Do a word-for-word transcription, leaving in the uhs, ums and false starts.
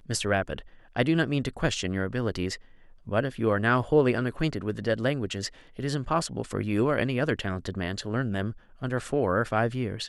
Mister Rapid, I do not mean to question your abilities, but if you are now wholly unacquainted with the dead languages, it is impossible for you or any other talented man to learn them under four or five years.